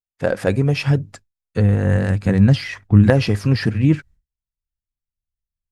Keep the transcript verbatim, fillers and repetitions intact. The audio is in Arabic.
ف- فجه مشهد آه، كان الناس كلها شايفينه شرير.